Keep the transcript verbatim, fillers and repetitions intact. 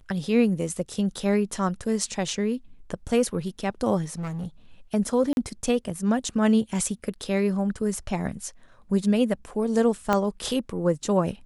On hearing this, the king carried Tom to his treasury, the place where he kept all his money, and told him to take as much money as he could carry home to his parents, which made the poor little fellow caper with joy.